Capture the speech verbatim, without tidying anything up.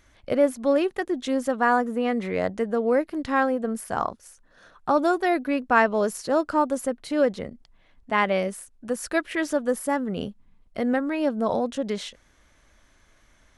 It is believed that the Jews of Alexandria did the work entirely themselves, although their Greek Bible is still called the Septuagint, that is, the Scriptures of the seventy, in memory of the old tradition.